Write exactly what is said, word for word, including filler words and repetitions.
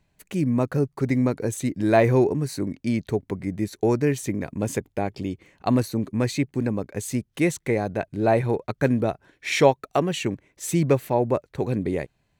ꯀꯤ ꯃꯈꯜ ꯈꯨꯗꯤꯡꯃꯛ ꯑꯁꯤ ꯂꯥꯏꯍꯧ ꯑꯃꯁꯨꯡ ꯏ ꯊꯣꯛꯄꯒꯤ ꯗꯤꯁꯑꯣꯔꯗꯔꯁꯤꯡꯅ ꯃꯁꯛ ꯇꯥꯛꯂꯤ, ꯑꯃꯁꯨꯡ ꯃꯁꯤ ꯄꯨꯝꯅꯃꯛ ꯑꯁꯤ ꯀꯦꯁ ꯀꯌꯥꯗ ꯂꯥꯏꯍꯧ, ꯑꯀꯟꯕ ꯁꯣꯛ ꯑꯃꯁꯨꯡ ꯁꯤꯕ ꯐꯥꯎꯕ ꯊꯣꯛꯍꯟꯕ ꯌꯥꯏ꯫